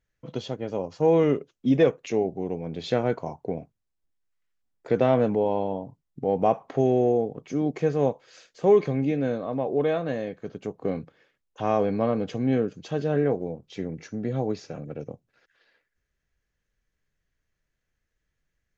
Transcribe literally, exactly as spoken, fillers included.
부터 시작해서 서울 이대역 쪽으로 먼저 시작할 것 같고, 그 다음에 뭐, 뭐, 마포 쭉 해서 서울 경기는 아마 올해 안에 그래도 조금 다 웬만하면 점유율 좀 차지하려고 지금 준비하고 있어요, 안 그래도.